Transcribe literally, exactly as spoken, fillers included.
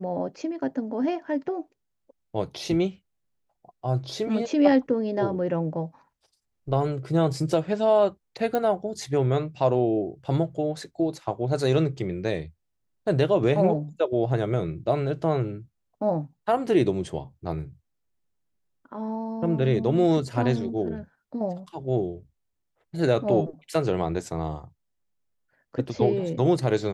뭐 취미 같은 거 해? 활동? 어, 취미? 아, 어, 취미는 취미 딱 활동이나 없고, 뭐 이런 거. 난 그냥 진짜 회사 퇴근하고 집에 오면 바로 밥 먹고 씻고 자고 살짝 이런 느낌인데, 근데 내가 왜 어, 행복하다고 하냐면, 난 일단 어. 사람들이 너무 좋아, 나는. 사람들이 아, 너무 보통 잘해주고, 사람, 어, 착하고, 사실 내가 또 어, 입사한 지 얼마 안 됐잖아. 근데 또 너, 그치. 너무 잘해주는